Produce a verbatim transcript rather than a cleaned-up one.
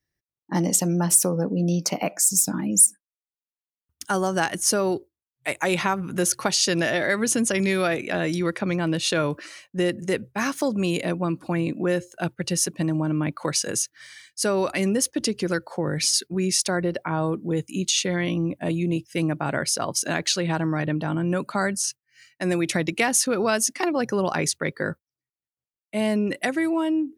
And it's a muscle that we need to exercise. I love that. So I, I have this question ever since I knew I, uh, you were coming on the show that, that baffled me at one point with a participant in one of my courses. So in this particular course, we started out with each sharing a unique thing about ourselves. I actually had them write them down on note cards. And then we tried to guess who it was, kind of like a little icebreaker. And everyone